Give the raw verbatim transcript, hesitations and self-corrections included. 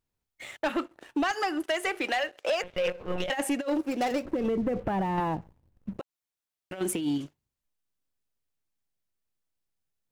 Más me gustó ese final. Este hubiera sido un final excelente para... para sí.